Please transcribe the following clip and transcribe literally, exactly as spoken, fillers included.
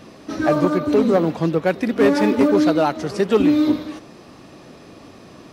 Advocate Taiyabur Alam Khandakar তিনি পেয়েছেন একুশ হাজার আটশো ছেচল্লিশ ভোট।